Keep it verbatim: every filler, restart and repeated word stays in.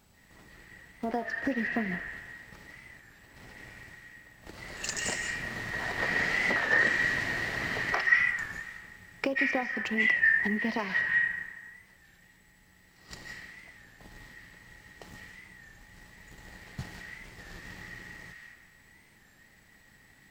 Well, that's pretty funny. Get yourself a drink and get out.